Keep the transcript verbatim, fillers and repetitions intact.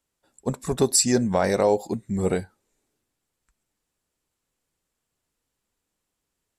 Und produzieren Weihrauch und Myrrhe.